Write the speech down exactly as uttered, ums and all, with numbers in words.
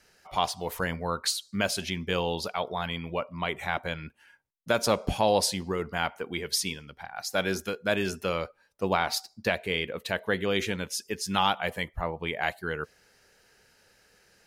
possible frameworks, messaging bills outlining what might happen. That's a policy roadmap that we have seen in the past. That is the that is the the last decade of tech regulation. It's it's not, I think, probably accurate. Or